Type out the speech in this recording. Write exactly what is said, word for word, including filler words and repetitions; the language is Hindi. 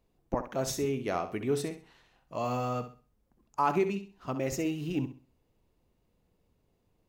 पॉडकास्ट से या वीडियो से। आगे भी हम ऐसे ही